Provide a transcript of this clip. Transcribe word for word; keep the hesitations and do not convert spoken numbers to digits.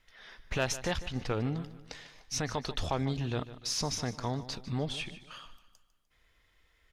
Place Terrepintonne, cinquante-trois mille cent cinquante Montsûrs